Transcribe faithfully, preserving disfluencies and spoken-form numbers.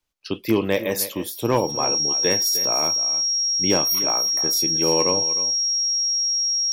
Ĉu tio ne estus tro malmodesta, miaflanke, sinjoro?